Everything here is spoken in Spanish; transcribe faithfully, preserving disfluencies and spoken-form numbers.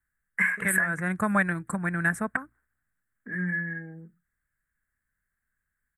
Que lo Exacto. hacen como en, un- como en una sopa. Mm,